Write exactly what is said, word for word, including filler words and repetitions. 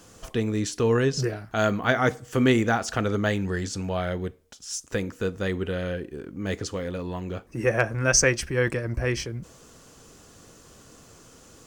these stories. Yeah. Um, I, I, for me, that's kind of the main reason why I would think that they would uh, make us wait a little longer. Yeah, unless H B O get impatient.